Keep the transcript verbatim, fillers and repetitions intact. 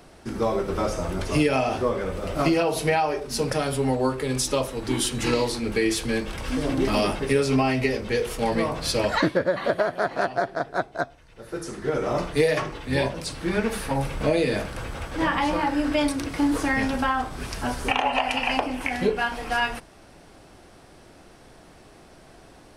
The dog at the best time. That's he uh, the dog at the best. He helps me out sometimes when we're working and stuff. We'll do some drills in the basement. Uh, he doesn't mind getting bit for me, so. That fits him good, huh? Yeah, yeah. Well, it's beautiful. Oh yeah. Now, I, have you been concerned about upset? Have you been concerned about the dog?